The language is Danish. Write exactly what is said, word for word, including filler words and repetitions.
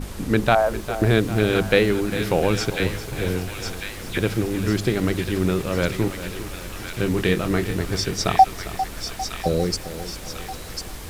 Men der er simpelthen øh, bagud i forhold til, øh, hvad er det for nogle løsninger, man kan hive ned, og hvad er det for nogle øh, modeller, man kan, man kan sætte sammen.